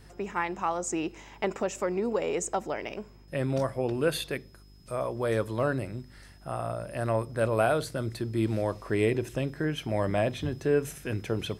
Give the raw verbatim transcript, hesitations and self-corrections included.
behind policy and push for new ways of learning. A more holistic uh, way of learning uh, and uh, that allows them to be more creative thinkers, more imaginative in terms of